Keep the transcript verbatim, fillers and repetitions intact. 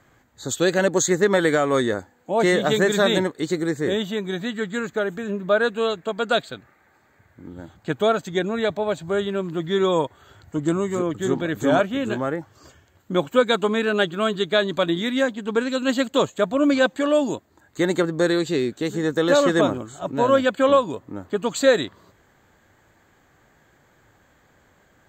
Σας το είχαν υποσχεθεί με λίγα λόγια. Όχι, και είχε, εγκριθεί. Την... είχε εγκριθεί. Είχε εγκριθεί και ο κύριος Καρυπίδης με την παρέα το, το πεντάξαν. Ναι. Και τώρα στην καινούργια απόφαση που έγινε με τον κύριο, τον καινούργιο Ζου, κύριο Ζου, Περιφερειάρχη, Ζου, ναι, με οκτώ εκατομμύρια ανακοινώνει και κάνει πανηγύρια και τον Περδίκα τον έχει εκτός. Και απορούμε για ποιο λόγο. Και είναι και από την περιοχή και έχει διατελέσει και δήμαρχος. Απορώ ναι, για ποιο ναι, λόγο. Ναι. Και το ξέρει.